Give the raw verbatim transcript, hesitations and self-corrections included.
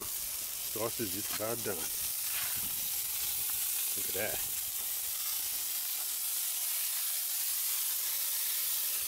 Sauce is just about done. Look at that.